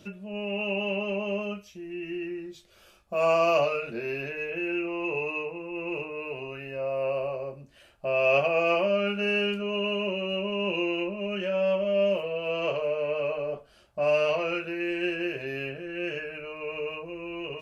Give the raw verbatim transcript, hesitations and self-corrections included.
vocis, Alleluia, Alleluia, Alleluia.